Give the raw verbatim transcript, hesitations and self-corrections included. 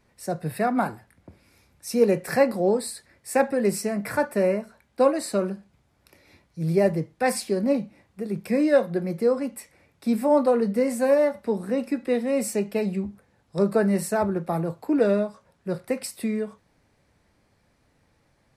ça peut faire mal. Si elle est très grosse, ça peut laisser un cratère dans le sol. Il y a des passionnés, des cueilleurs de météorites, qui vont dans le désert pour récupérer ces cailloux, reconnaissables par leur couleur, leur texture.